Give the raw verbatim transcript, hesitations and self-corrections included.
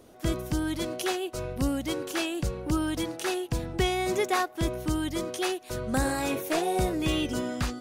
With wooden clay, wooden clay, wooden clay, build it up with wooden clay, my fair lady.